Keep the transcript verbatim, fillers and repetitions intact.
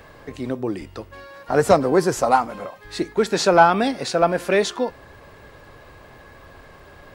Pechino bollito. Alessandro, questo è salame però. Sì, questo è salame, è salame fresco.